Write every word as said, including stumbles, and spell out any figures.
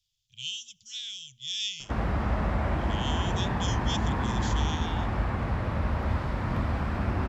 And all the proud, yea, and all that do wickedly shall